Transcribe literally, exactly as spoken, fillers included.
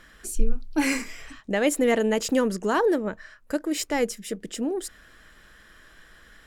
Спасибо. Давайте, наверное, начнем с главного. Как вы считаете вообще, почему